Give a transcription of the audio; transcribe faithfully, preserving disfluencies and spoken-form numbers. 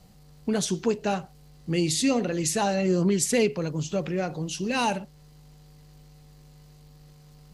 una supuesta medición realizada en el año dos mil seis por la consultora privada Consular.